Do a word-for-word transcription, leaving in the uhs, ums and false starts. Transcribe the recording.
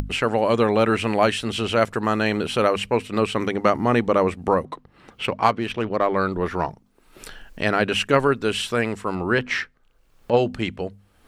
several other letters and licenses after my name that said I was supposed to know something about money, but I was broke. So obviously what I learned was wrong. And I discovered this thing from rich old people